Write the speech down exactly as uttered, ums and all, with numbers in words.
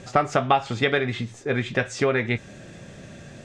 Stanza basso sia per recitazione che